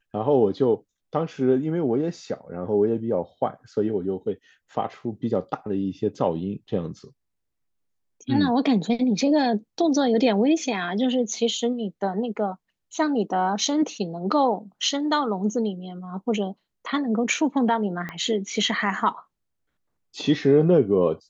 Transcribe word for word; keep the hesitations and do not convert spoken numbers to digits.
然后我就当时因为我也小，然后我也比较坏，所以我就会发出比较大的一些噪音，这样子。天呐，嗯我感觉你这个动作有点危险啊！就是其实你的那个，像你的身体能够伸到笼子里面吗？或者它能够触碰到你吗？还是其实还好？其实那个